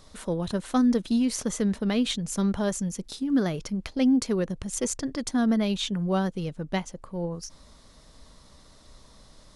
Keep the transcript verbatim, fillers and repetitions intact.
For what a fund of useless information some persons accumulate and cling to with a persistent determination worthy of a better cause.